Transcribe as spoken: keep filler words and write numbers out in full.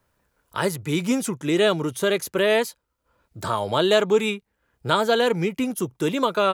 आयज बेगीन सुटली रे अमृतसर एक्सप्रेस? धांव मारल्यार बरी, नाजाल्यार मीटिंग चुकतली म्हाका.